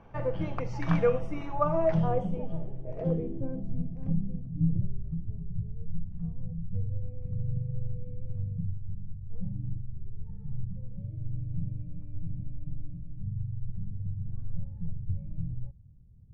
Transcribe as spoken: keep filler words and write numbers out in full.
I think that she don't see why I see every time she asks me to